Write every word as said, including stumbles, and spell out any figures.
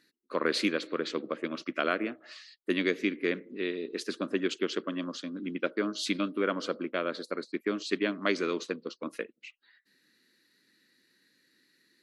corresidas por esa ocupación hospitalaria. Teño que decir que eh, estes concellos que os poñemos en limitación, se non tuéramos aplicadas estas restriccións, serían máis de douscentos concellos.